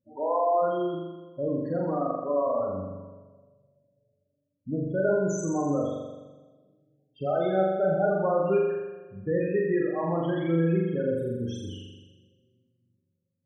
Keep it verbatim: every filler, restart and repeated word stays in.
قال أو كما قال. Muhterem Müslümanlar, kainatta her varlık belli bir amaca yönelik yaratılmıştır.